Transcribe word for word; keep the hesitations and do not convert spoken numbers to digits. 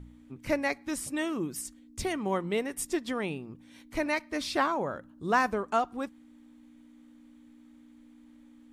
Connect the snooze, ten more minutes to dream. Connect the shower, lather up with